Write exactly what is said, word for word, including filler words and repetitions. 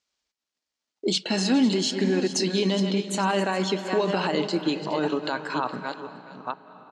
Ich persönlich gehöre zu jenen, die zahlreiche Vorbehalte gegen Eurodac haben.